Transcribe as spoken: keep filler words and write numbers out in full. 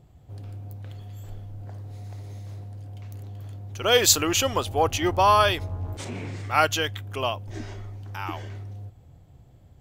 Today's solution was brought to you by Magic Glove. Ow.